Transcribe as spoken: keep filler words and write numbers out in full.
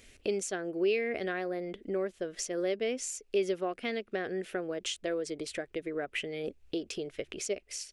In Sanguir, an island north of Celebes, is a volcanic mountain from which there was a destructive eruption in eighteen fifty-six.